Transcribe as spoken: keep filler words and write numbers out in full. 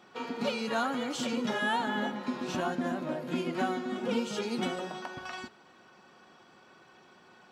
ایران نشینم شادم ایران نشینم